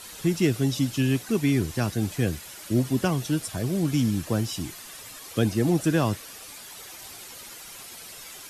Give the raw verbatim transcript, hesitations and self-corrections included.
推介分析之个别有价证券无不当之财务利益关系。本节目资料